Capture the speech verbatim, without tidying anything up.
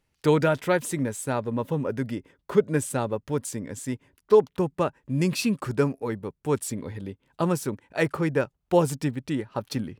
ꯇꯣꯗꯥ ꯇ꯭ꯔꯥꯏꯕꯁꯤꯡꯅ ꯁꯥꯕ ꯃꯐꯝ ꯑꯗꯨꯒꯤ ꯈꯨꯠꯅ ꯁꯥꯕ ꯄꯣꯠꯁꯤꯡ ꯑꯁꯤ ꯇꯣꯞ-ꯇꯣꯞꯄ ꯅꯤꯡꯁꯤꯡ ꯈꯨꯗꯝ ꯑꯣꯏꯕ ꯄꯣꯠꯁꯤꯡ ꯑꯣꯏꯍꯜꯂꯤ ꯑꯃꯁꯨꯡ ꯑꯩꯈꯣꯏꯗ ꯄꯣꯖꯤꯇꯤꯚꯤꯇꯤ ꯍꯥꯞꯆꯤꯜꯂꯤ꯫